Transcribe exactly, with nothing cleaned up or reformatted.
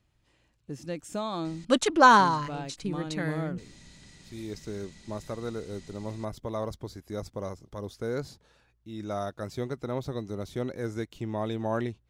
This next song. Butch Obliged, he returned. Sí, este, más tarde eh, tenemos más palabras positivas para, para ustedes. Y la canción que tenemos a continuación es de Kimali Marley.